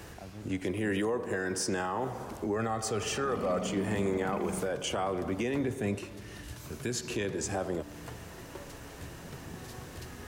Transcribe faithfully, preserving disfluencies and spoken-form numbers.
You can hear your parents now. We're not so sure about you hanging out with that child. We're beginning to think that this kid is having a...